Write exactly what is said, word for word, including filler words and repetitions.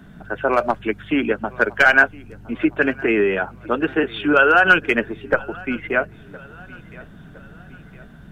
hacerlas más flexibles, más cercanas, insisto en esta idea, donde es el ciudadano el que necesita justicia